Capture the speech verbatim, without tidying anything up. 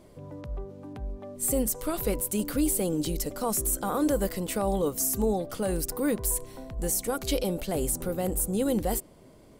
Since profits decreasing due to costs are under the control of small closed groups, the structure in place prevents new investors